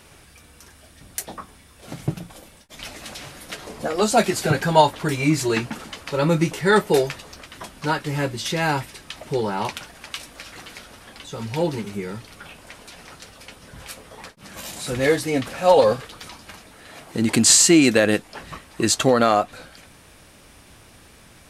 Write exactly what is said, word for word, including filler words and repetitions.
Now it looks like it's going to come off pretty easily, but I'm going to be careful not to have the shaft pull out. So I'm holding it here. So there's the impeller, and you can see that it is torn up.